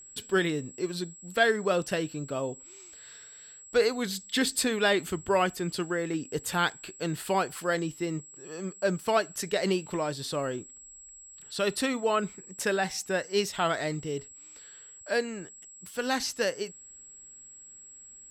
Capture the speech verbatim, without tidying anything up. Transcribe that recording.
It's brilliant. It was a very well taken goal. But it was just too late for Brighton to really attack and fight for anything, and fight to get an equaliser, sorry. So two one to Leicester is how it ended. And for Leicester, it